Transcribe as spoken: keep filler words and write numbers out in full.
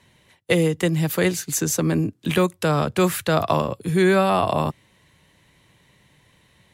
øh, den her forelskelse, som man lugter og dufter og hører og